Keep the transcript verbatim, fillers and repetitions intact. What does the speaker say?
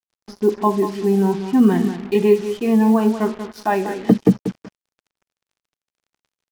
to obviously not human. It is hidden away from outsiders.